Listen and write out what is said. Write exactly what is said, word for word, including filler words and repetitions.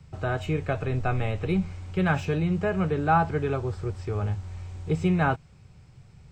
a circa trenta metri, che nasce all'interno dell'atrio della costruzione e si innalza